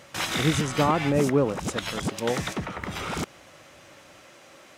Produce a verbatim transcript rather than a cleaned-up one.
It is as God may will it, said Percival.